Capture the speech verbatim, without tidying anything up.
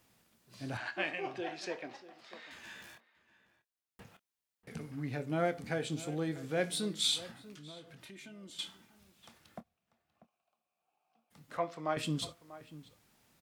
and thirty seconds. We have no applications for leave of absence, no petitions, confirmations